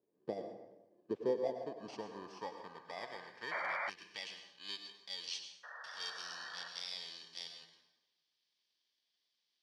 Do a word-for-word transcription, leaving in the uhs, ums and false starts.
but the fact I put this onto the shot from above on the test, I think it doesn't look as heavy and